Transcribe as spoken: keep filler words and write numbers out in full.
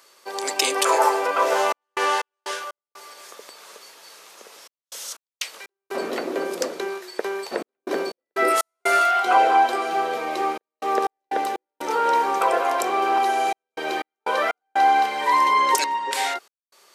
the game title.